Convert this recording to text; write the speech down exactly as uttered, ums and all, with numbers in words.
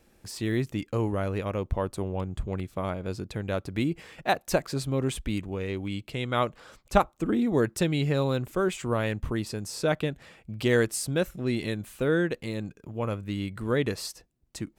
Series, the O'Reilly Auto Parts one twenty-five, as it turned out to be, at Texas Motor Speedway. We came out top three were Timmy Hill in first, Ryan Preece in second, Garrett Smithley in third, and one of the greatest to